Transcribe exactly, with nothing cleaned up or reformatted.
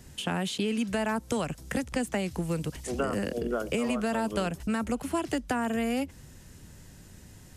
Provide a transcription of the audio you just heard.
Așa, și eliberator. Cred că ăsta e cuvântul. Da, exact. Eliberator. Mi-a plăcut foarte tare